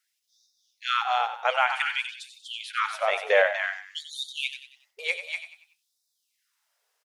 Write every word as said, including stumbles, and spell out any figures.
Uh, I'm not going to make an awesome make there. You, you,